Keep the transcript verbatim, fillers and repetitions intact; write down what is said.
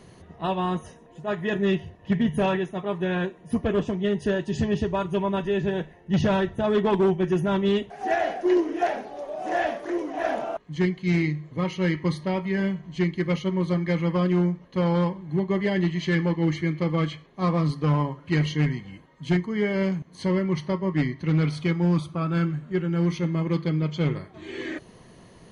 awans, przy tak wiernych kibicach jest naprawdę super osiągnięcie. Cieszymy się bardzo, mam nadzieję, że dzisiaj cały Głogów będzie z nami. Dziękuję! Dziękuję! Dzięki waszej postawie, dzięki waszemu zaangażowaniu to głogowianie dzisiaj mogą świętować awans do pierwszej ligi. Dziękuję całemu sztabowi trenerskiemu z panem Ireneuszem Mawrotem na czele.